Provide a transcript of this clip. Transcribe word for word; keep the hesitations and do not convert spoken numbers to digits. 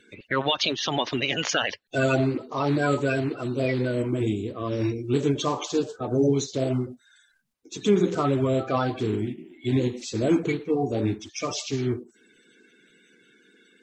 You're watching someone from the inside. Um, I know them and they know me. I live in Toxteth. I've always done, to do the kind of work I do, you need to know people, they need to trust you.